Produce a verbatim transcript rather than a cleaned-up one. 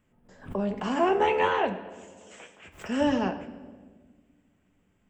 Und oh mein Gott!